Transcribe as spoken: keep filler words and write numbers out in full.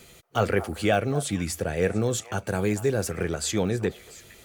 Al refugiarnos y distraernos a través de las relaciones de